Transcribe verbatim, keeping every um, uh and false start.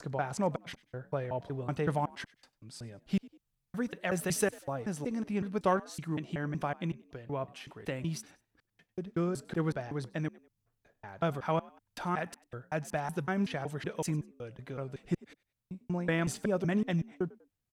basketball basketball player, all play will take Von He everything as they said flight is looking at the end with dark secret and here and five and go up thing. He's good, good, there was bad, was and there was bad. However, however, time adds bad the time shadow over to seem good to go. His family, family, other many and